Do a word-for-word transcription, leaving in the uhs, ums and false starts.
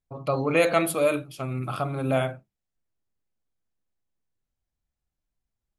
طب وليا كام سؤال عشان اخمن اللاعب؟